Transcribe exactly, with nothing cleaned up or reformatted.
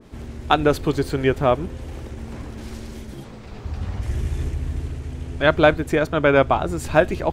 anders positioniert haben. Er bleibt jetzt hier erstmal bei der Basis. Halte ich auch